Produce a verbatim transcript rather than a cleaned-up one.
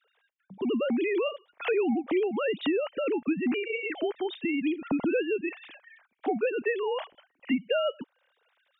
この番組は火曜木曜毎週朝ろくじに放送しているフフラジオです。今回のテーマはツイッター。